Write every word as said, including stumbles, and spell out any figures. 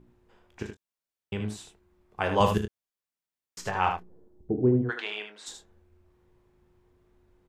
just games. I love the staff, but when your games